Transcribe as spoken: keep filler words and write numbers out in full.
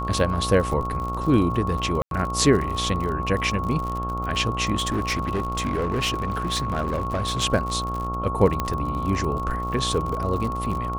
As I must therefore conclude that you are not serious in your rejection of me, I shall choose to attribute it to your wish of increasing my love by suspense, according to the usual practice of elegant females.